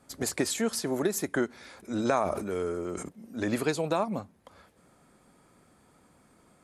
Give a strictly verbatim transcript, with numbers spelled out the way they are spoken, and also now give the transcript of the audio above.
Mais ce qui est sûr, si vous voulez, c'est que là, le, les livraisons d'armes,